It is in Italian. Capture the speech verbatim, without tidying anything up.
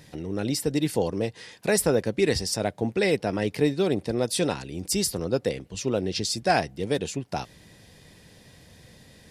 Una lista di riforme resta da capire se sarà completa, ma i creditori internazionali insistono da tempo sulla necessità di avere sul tavolo